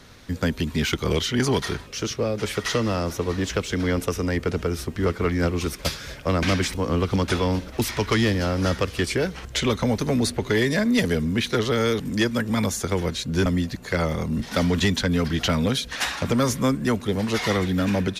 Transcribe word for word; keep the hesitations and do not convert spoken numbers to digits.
Najpiękniejszy kolor, czyli złoty. Przyszła doświadczona zawodniczka przyjmująca cenę i P T P Supiła Karolina Różycka. Ona ma być lokomotywą uspokojenia na parkiecie? Czy lokomotywą uspokojenia? Nie wiem. Myślę, że jednak ma nas cechować dynamika, ta młodzieńcza nieobliczalność. Natomiast no, nie ukrywam, że Karolina ma być